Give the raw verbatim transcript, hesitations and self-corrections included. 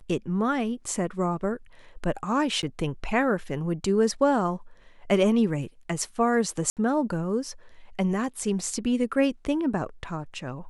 "It might," said Robert, "but I should think paraffin would do as well, at any rate as far as the smell goes, and that seems to be the great thing about tacho."